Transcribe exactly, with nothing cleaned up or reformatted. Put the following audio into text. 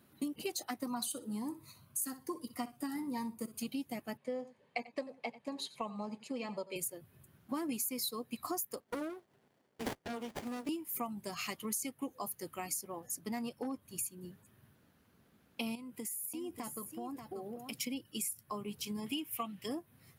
Linkage ada maksudnya satu ikatan yang terdiri daripada atom-atoms from molecule yang berbeza. Why we say so? Because the O is originally from the hydroxyl group of the glycerol. Sebenarnya O di sini. And the C double bond O actually is originally from the